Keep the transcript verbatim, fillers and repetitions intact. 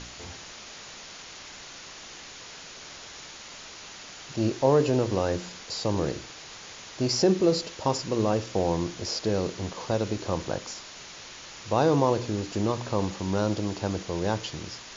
The Origin of Life Summary. The simplest possible life form is still incredibly complex. Biomolecules do not come from random chemical reactions.